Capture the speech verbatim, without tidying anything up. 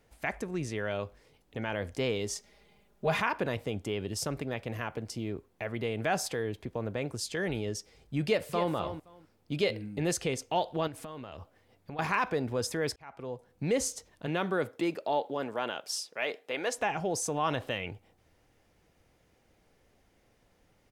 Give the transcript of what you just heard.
effectively zero in a matter of days. What happened, I think, David, is something that can happen to you, everyday investors, people on the bankless journey, is you get FOMO. You get, mm. in this case, alt one FOMO. And what happened was Three Arrows Capital missed a number of big alt one run-ups, right? They missed that whole Solana thing.